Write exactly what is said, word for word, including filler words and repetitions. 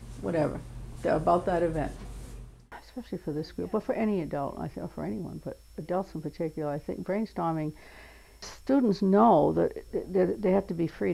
whatever, about that event. Especially for this group, but for any adult, I think, or for anyone, but adults in particular, I think brainstorming, students know that, that they have to be free